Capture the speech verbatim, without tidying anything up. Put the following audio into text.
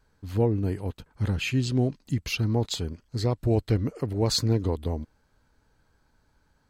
wolnej od rasizmu i przemocy, za płotem własnego domu.